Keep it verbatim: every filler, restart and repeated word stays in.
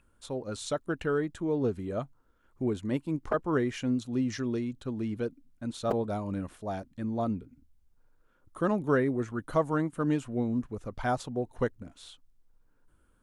as secretary to Olivia, who was making preparations leisurely to leave it and settle down in a flat in London. Colonel Grey was recovering from his wound with a passable quickness.